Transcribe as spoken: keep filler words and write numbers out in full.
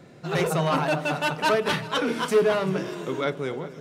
Thanks a lot. But did um? I play a what?